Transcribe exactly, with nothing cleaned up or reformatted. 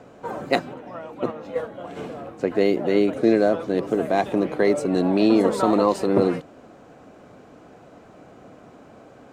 Yeah. It's like they, they clean it up and they put it back in the crates, and then me or someone else in another